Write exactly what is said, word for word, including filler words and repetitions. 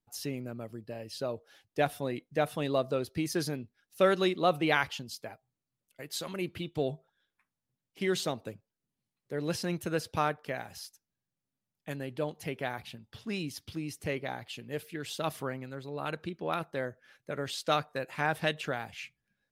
seeing them every day. So definitely, definitely love those pieces. And thirdly, love the action step, right? So many people hear something, they're listening to this podcast and they don't take action. Please, please take action. If you're suffering, and there's a lot of people out there that are stuck, that have head trash,